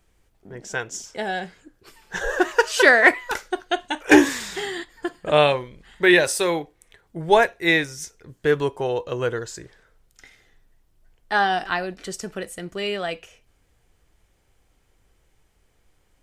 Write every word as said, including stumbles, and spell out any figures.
Makes sense. Uh, sure. um, but yeah, so what is biblical illiteracy? Uh, I would, just to put it simply, like,